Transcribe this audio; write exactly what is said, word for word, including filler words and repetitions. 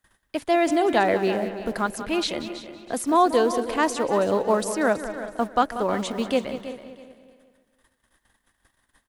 If there is no diarrhea, but constipation, a small dose of castor oil or syrup of buckthorn should be given.